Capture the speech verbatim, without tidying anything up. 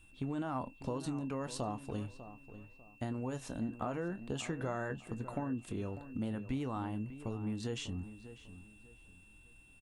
He went out, closing the door softly, and with an utter disregard for the cornfield, made a beeline for the musician.